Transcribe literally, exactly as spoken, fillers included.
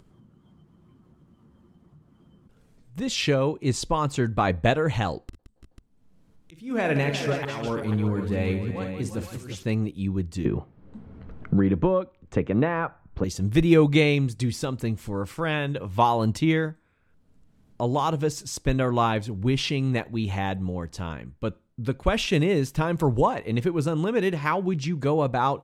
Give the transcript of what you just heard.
This show is sponsored by BetterHelp. If you had an extra hour in your day, what is the first thing that you would do? Read a book, take a nap, play some video games, do something for a friend, volunteer. A lot of us spend our lives wishing that we had more time. But the question is, time for what? And if it was unlimited, how would you go about